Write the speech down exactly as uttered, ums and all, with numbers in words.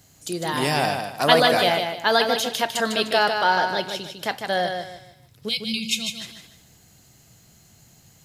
do that. Yeah, I like, I like that. it. I like that she kept her makeup, uh, like she kept the lip neutral.